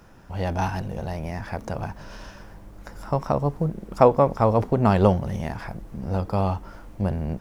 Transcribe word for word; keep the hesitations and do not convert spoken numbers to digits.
พยาบาลหรืออะไรเงี้ยครับแต่ว่าเขาเขาก็พูดเขาก็เขาก็พูดน้อยลงอะไรเงี้ยครับแล้วก็เหมือน